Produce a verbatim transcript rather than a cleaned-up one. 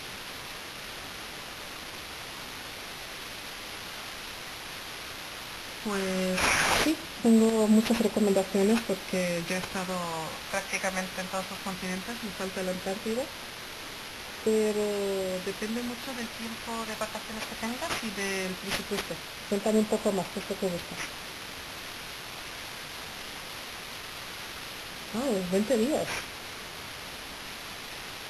Pues sí, tengo muchas recomendaciones porque yo he estado prácticamente en todos los continentes, me falta la Antártida, pero depende mucho del tiempo de vacaciones que tengas y del presupuesto. Cuéntame un poco más, ¿qué es lo que buscas? Ah, veinte días.